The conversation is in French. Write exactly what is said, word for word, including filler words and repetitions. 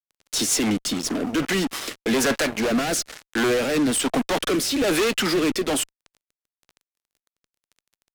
l'antisémitisme. Depuis les attaques du Hamas, le R N se comporte comme s'il avait toujours été dans son